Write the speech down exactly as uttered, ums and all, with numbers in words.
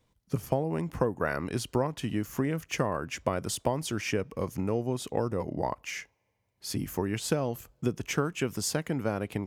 The following program is brought to you free of charge by the sponsorship of Novus Ordo Watch. See for yourself that the Church of the Second Vatican